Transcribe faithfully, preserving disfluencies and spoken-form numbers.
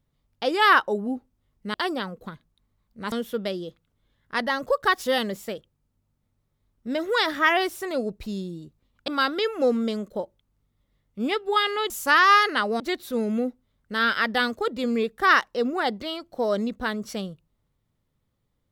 ɛyɛ a owu na anya nkwa, na nso bɛyɛ. Adanko ka kyerɛɛ no sɛ, me ho ɛhare sene wo pii, ma me mmom me nkɔ. Nweboa no saa na wɔn gye too mu, na adanko de mmirika a emu ɛden kɔɔ nnipa nkyɛn.